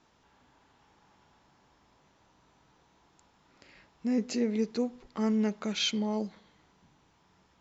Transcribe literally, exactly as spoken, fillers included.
найти в ютуб анна кошмал